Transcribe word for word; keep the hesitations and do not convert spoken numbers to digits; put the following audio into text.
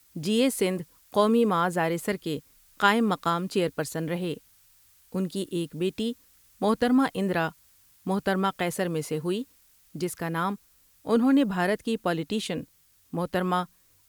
جی اے سندھ قومی معاذ آریسر کے قائم مقام چیئرپرسن رہے ان کی ایک بیٹی محترمہ اندرا محترمہ قیصر میں سے ہوئی جس کا نام انہوں نے بھارت کی پالیٹیشن محترمہ